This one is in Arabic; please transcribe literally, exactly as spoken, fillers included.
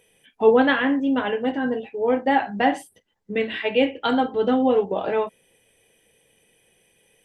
هو انا عندي معلومات عن الحوار ده بس من حاجات انا بدور وبقراها.